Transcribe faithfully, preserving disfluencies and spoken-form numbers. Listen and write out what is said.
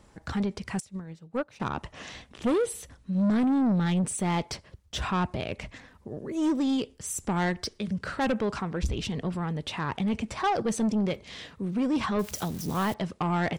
content to customers workshop, this money mindset topic really sparked incredible conversation over on the chat. And I could tell it was something that really helped a lot of our